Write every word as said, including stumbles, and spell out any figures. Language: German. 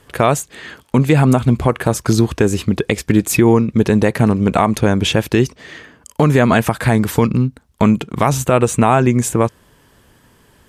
Podcast. Und wir haben nach einem Podcast gesucht, der sich mit Expeditionen, mit Entdeckern und mit Abenteuern beschäftigt. Und wir haben einfach keinen gefunden. Und was ist da das Naheliegendste, was